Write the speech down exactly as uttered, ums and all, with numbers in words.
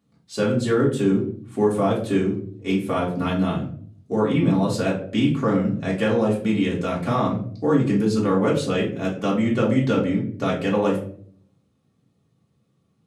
seven zero two, four five two, eight five nine nine, or email us at b crone at get a life media dot com, or you can visit our website at w w w dot get a life